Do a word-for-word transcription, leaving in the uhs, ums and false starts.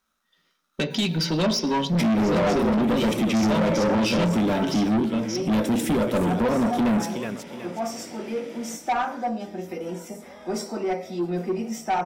Какие gosударства должны Eu posso escolher o estado da minha preferência. Vou escolher aqui o meu querido estado